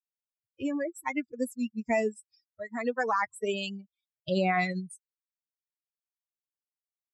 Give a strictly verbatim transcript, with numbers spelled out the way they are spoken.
And we're excited for this week because we're kind of relaxing and